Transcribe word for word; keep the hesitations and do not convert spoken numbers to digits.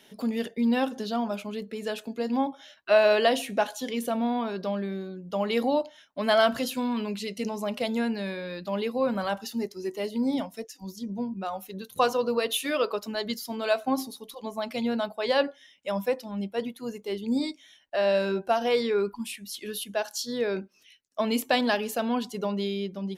Conduire une heure, déjà, on va changer de paysage complètement. Heu, là, je suis partie récemment, heu, dans le dans l'Hérault. On a l'impression donc j'ai été dans un canyon, heu, dans l'Hérault, on a l'impression d'être aux États-Unis. En fait, on se dit: «Bon, bah, on fait deux trois heures de voiture». Quand on habite au centre de la France, on se retrouve dans un canyon incroyable et en fait, on n'est pas du tout aux États-Unis. Heu, pareil, heu, quand je suis je suis partie, heu, en Espagne, là, récemment, j'étais dans des dans des